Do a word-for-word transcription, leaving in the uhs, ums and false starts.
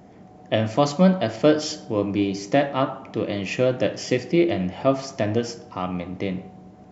Enforcement efforts will be stepped up to ensure that safety and health standards are maintained